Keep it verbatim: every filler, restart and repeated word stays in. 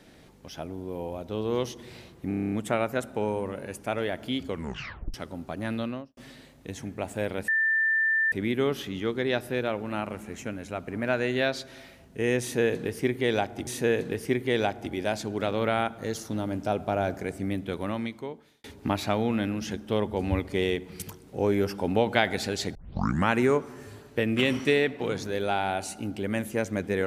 Os saludo a todos y muchas gracias por estar hoy aquí con nosotros, acompañándonos. Es un placer recibiros y yo quería hacer algunas reflexiones. La primera de ellas es decir que la, decir que la actividad aseguradora es fundamental para el crecimiento económico, más aún en un sector como el que hoy os convoca, que es el sector primario, pendiente pues, de las inclemencias meteorológicas